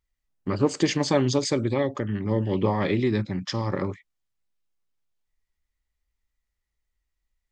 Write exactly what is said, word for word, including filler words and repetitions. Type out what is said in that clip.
ما شفتش مثلا المسلسل بتاعه كان اللي هو موضوع عائلي ده كان اتشهر قوي.